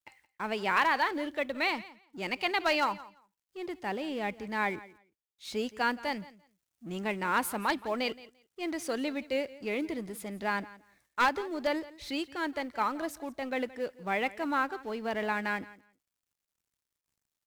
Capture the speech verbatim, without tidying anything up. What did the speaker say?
அவ யாராதான் இருக்கட்டுமே, எனக்கு என்ன பயம் என்று தலையை ஆட்டினாள். ஸ்ரீகாந்தன், நீங்கள் நாசமாய் போனேல் என்று சொல்லிவிட்டு எழுந்திருந்து சென்றான். அது முதல் ஸ்ரீகாந்தன் காங்கிரஸ் கூட்டங்களுக்கு வழக்கமாக போய் வரலானான்.